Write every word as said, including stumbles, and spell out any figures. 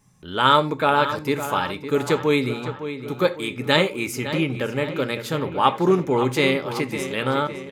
लांब काळा खातीर फारीक करचे पयलीं तुका एकदांय ए सी टी इंटरनॅट कनॅक्शन वापरून पळोवचें अशें दिसलें ना?